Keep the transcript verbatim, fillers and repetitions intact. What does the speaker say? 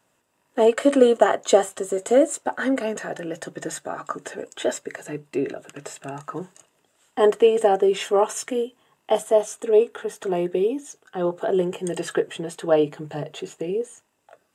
Now you could leave that just as it is, but I'm going to add a little bit of sparkle to it just because I do love a bit of sparkle. And these are the Swarovski S S three Crystal O Bs. I will put a link in the description as to where you can purchase these.